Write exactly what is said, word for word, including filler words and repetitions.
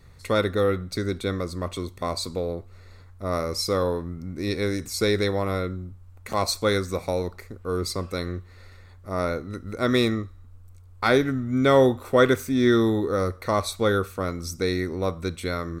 try to go to the gym as much as possible. Uh, so, say they want to cosplay as the Hulk or something. Uh, I mean, I know quite a few uh, cosplayer friends. They love the gym.